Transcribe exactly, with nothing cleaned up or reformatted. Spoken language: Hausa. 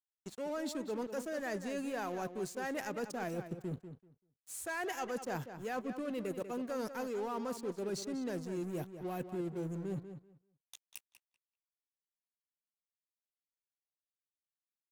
tsohon shugaban ƙasar Najeriya wato Sani Abacha ya fito. Sani Abacha ya fito ne daga ɓangaren arewa maso gabashin Najeriya wato Borno.